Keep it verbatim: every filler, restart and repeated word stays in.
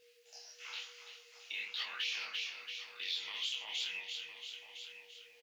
In car show is most often